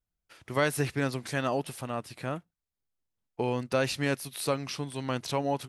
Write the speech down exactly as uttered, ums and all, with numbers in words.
Du weißt ja, ich bin ja so ein kleiner Autofanatiker. Und da ich mir jetzt sozusagen schon so mein Traumauto